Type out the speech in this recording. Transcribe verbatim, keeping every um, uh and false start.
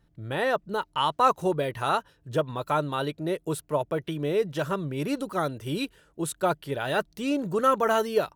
मैं अपना आपा खो बैठा जब मकान मालिक ने उस प्रॉपर्टी में जहाँ मेरी दुकान थी, उसका किराया तीन गुना बढ़ा दिया।